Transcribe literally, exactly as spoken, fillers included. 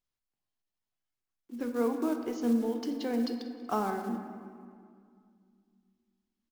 The robot is a multi-jointed arm.